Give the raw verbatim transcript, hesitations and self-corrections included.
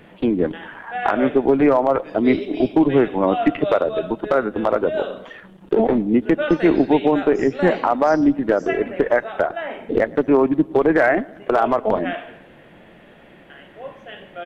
কিনবেন। আমি তো বলি আমার আমি উপর হয়ে আমার পিঠে পাড়া যায়, বুকে পাড়া যেতে মারা যাবো। তো নিচের থেকে উপর পর্যন্ত এসে আবার নিচে যাবে, এটা একটা একটা ও যদি পড়ে যায় তাহলে আমার পয়েন্ট।